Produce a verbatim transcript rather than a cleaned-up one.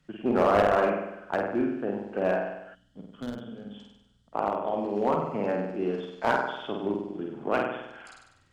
You know, I, I, I do think that the president, uh, on the one hand, is absolutely right